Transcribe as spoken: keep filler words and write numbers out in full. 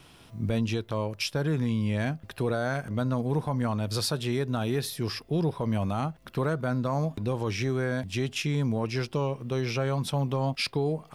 Będzie to cztery linie, które będą uruchomione. W zasadzie jedna jest już uruchomiona, które będą dowoziły dzieci, młodzież do, dojeżdżającą do szkół,